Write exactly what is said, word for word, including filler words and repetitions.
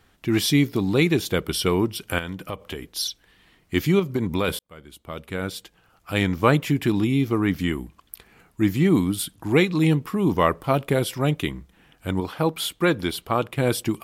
to receive the latest episodes and updates. If you have been blessed by this podcast, I invite you to leave a review. Reviews greatly improve our podcast ranking and will help spread this podcast to